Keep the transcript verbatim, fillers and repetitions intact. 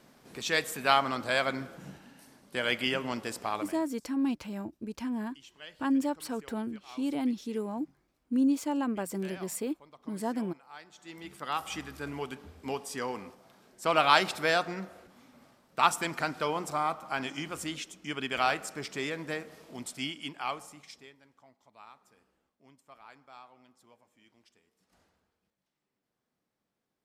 Geschätzte Damen und Herren der Regierung und des Parlaments. जिथाम मायथाइयाव बिथाङा पान्जाब सावथुन हिर एन्ड हिर'आव मिनिसा लाम्बाजों लोगोसे नुजादोंमोन. Einstimmig verabschiedeten Motion soll erreicht werden, dass dem Kantonsrat eine Übersicht über die bereits bestehende und die in Aussicht stehenden Konkordate und Vereinbarungen zur Verfügung steht.